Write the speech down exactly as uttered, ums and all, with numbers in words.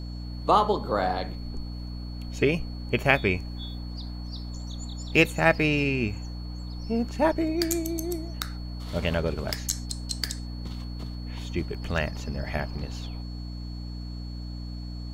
Bobblegrag. See? It's happy. It's happy. It's happy. Okay, now go to class. Stupid plants and their happiness.